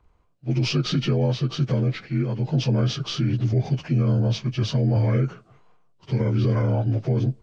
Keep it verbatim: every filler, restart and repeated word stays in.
budú sexy tela, sexy tanečky a dokonca najsexy dôchodkyňa na svete Salma Hayek, ktorá vyzerá, no povedzme,